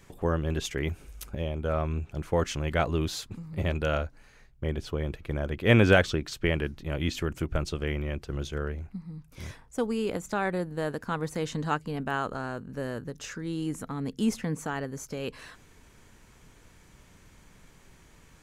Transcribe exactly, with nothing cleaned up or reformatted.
bookworm industry, and um, unfortunately it got loose mm-hmm. and uh, made its way into Connecticut, and has actually expanded, you know, eastward through Pennsylvania into Missouri. Mm-hmm. Yeah. So we started the, the conversation talking about uh, the the trees on the eastern side of the state.